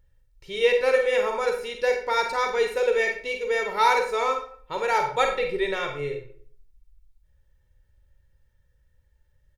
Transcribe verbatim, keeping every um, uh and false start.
Theatre में हमर सीटक पाछाँ बैसल व्यक्तिक व्यवहारसँ हमरा बड्ड घृणा भेल।